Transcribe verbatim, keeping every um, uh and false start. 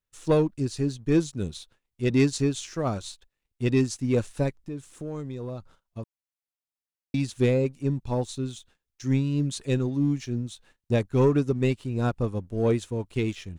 Float is his business. It is his trust. It is the effective formula of these vague impulses, dreams, and illusions that go to the making up of a boy's vocation.